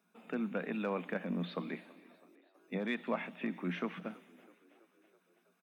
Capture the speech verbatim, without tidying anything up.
طلبة إلا والكاهن يصليها. يا ريت واحد فيكم يشوفها